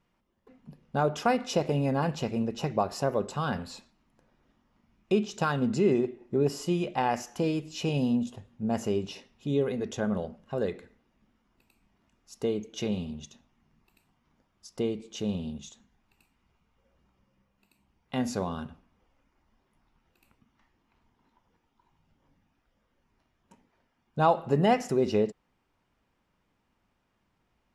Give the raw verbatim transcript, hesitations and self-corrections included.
Now try checking and unchecking the checkbox several times. Each time you do, you will see a state changed message here in the terminal. Have a look. State changed. State changed. And so on. Now the next widget